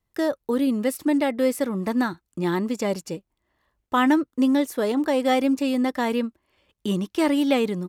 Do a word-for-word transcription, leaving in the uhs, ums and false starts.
ക്ക് ഒരു investment adviser ഉണ്ടെന്നാ ഞാൻ വിചാരിച്ചെ , പണം നിങ്ങൾ സ്വയം കൈകാര്യം ചെയ്യുന്ന കാര്യം എനിക്കറിയില്ലായിരുന്നു.